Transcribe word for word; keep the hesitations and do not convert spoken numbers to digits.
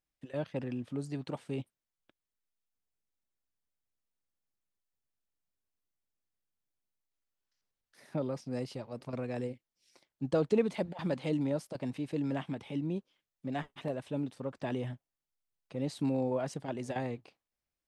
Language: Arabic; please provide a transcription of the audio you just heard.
في الاخر الفلوس دي بتروح فين؟ خلاص ماشي، هبقى اتفرج عليه. انت قلت لي بتحب احمد حلمي يا اسطى، كان في فيلم لاحمد حلمي من احلى الافلام اللي اتفرجت عليها، كان اسمه اسف على الازعاج.